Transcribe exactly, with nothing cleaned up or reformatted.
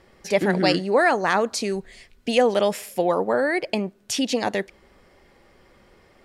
different mm-hmm. way. You're allowed to be a little forward in teaching other people